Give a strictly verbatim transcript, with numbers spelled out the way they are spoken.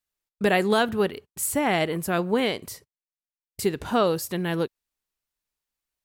but I loved what it said. And so I went to the post and I looked